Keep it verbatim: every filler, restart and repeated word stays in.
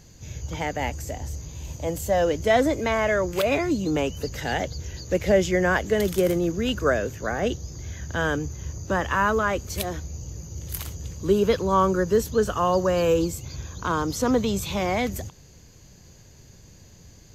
to have access. And so it doesn't matter where you make the cut because you're not going to get any regrowth, right? Um, but I like to leave it longer. This was always, um, some of these heads